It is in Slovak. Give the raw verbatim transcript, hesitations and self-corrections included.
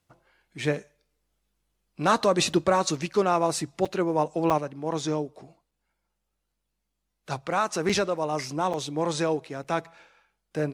že na to, aby si tú prácu vykonával, si potreboval ovládať morzovku. Tá práca vyžadovala znalosť morzovky a tak ten